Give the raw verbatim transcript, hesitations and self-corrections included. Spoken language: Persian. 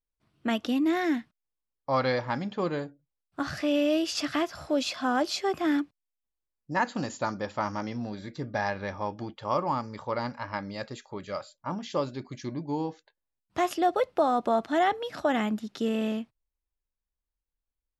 مگه نه؟ آره همینطوره. آخه چقدر خوشحال شدم. نتونستم بفهمم این موضوع که بره ها بوتا رو هم میخورن اهمیتش کجاست، اما شازده کوچولو گفت پس لابد بابا پارم میخورن دیگه.